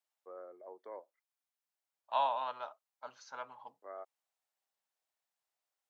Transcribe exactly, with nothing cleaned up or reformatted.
الأوتار. اه اه لا، ألف سلامة يا حب. ف...